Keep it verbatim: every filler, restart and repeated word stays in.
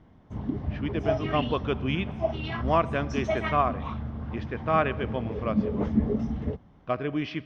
Și uite, pentru că am păcătuit, moartea încă este tare. Este tare pe pământ, fraților. Că a trebuit și